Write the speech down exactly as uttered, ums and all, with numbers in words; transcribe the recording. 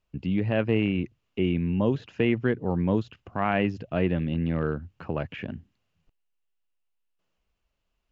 Do you have a a most favorite or most prized item in your collection?